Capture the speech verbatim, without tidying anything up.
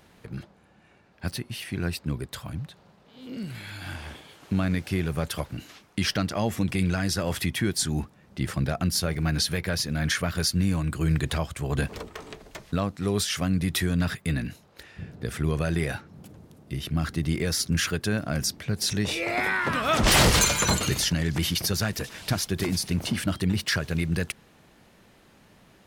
Hatte ich vielleicht nur geträumt? Meine Kehle war trocken. Ich stand auf und ging leise auf die Tür zu, die von der Anzeige meines Weckers in ein schwaches Neongrün getaucht wurde. Lautlos schwang die Tür nach innen. Der Flur war leer. Ich machte die ersten Schritte, als plötzlich... Blitzschnell wich ich zur Seite, tastete instinktiv nach dem Lichtschalter neben der Tür.